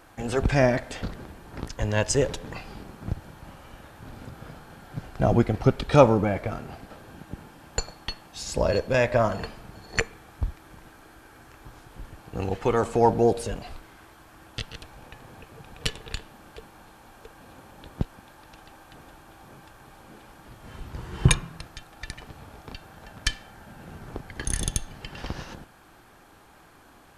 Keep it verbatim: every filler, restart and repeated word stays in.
These are packed, and that's it. Now we can put the cover back on. Slide it back on. Then we'll put our four bolts in.